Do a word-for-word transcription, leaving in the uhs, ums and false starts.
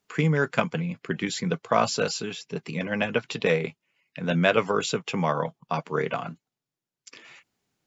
premier company producing the processors that the Internet of today and the metaverse of tomorrow operate on.